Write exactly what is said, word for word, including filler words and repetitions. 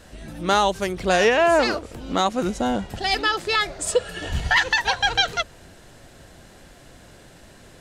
Mouth and Claire, yeah. South. Mouth of the South. Claire Mouth Yanks.